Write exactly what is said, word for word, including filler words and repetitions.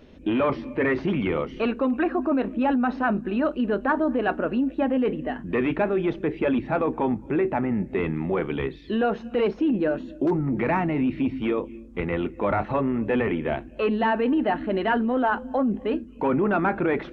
Los Tresillos. El complejo comercial más amplio y dotado de la provincia de Lérida. Dedicado y especializado completamente en muebles. Los Tresillos. Un gran edificio en el corazón de Lérida. En la avenida General Mola once. Con una macro